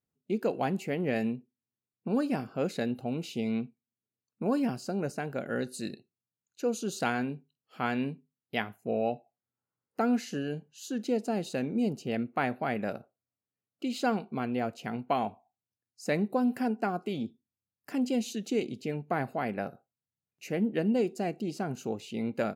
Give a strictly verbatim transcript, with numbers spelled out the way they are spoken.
一个完全人。挪亚和神同行，挪亚生了三个儿子，就是闪、含、雅弗。当时世界在神面前败坏了，地上满了强暴。神观看大地，看见世界已经败坏了，全人类在地上所行的